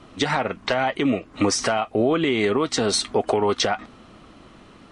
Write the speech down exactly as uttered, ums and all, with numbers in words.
jihar ta Imo, Mister Wole Rochas Okorocha